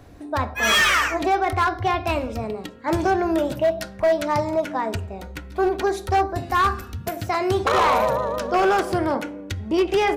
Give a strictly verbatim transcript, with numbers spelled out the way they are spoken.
बताओ, मुझे बताओ क्या टेंशन है? हम दोनों मिलके कोई हल निकालते हैं। तुम कुछ तो बता, परेशानी क्या है? दोनों सुनो, डी टी एस